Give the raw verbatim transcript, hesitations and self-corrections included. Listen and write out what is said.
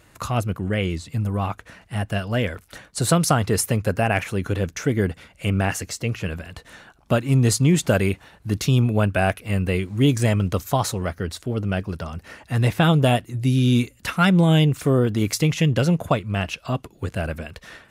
cosmic rays in the rock at that layer. So some scientists think that that actually could have triggered a mass extinction event. But in this new study, the team went back and they re-examined the fossil records for the megalodon, and they found that the timeline for the extinction doesn't quite match up with that event.